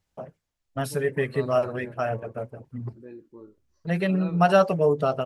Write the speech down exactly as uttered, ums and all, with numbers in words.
मैं सिर्फ एक ही बार वही खाया करता था। बिल्कुल। लेकिन मतलब मजा तो बहुत आता